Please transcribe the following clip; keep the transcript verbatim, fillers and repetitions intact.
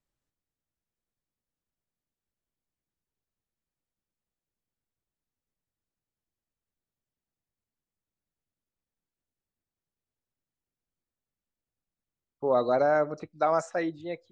Pô, agora eu vou ter que dar uma saidinha aqui,